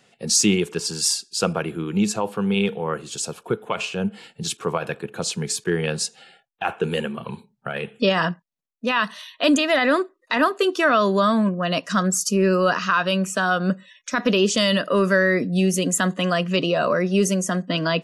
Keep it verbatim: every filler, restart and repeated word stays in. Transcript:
and see if this is somebody who needs help from me or he just has a quick question, and just provide that good customer experience at the minimum, right? Yeah. Yeah. And David, I don't I don't think you're alone when it comes to having some trepidation over using something like video or using something like